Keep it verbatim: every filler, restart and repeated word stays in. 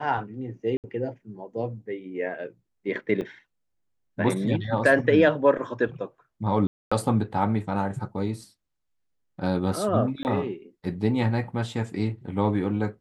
عاملين ازاي وكده، في الموضوع بي... بيختلف. بص فاهمني؟ يعني هي انت انت ايه اصلا، اخبار خطيبتك؟ ما هقول لك، اصلا بنت عمي فانا عارفها كويس. آه بس اه، هم اوكي. الدنيا هناك ماشيه في ايه اللي هو بيقول لك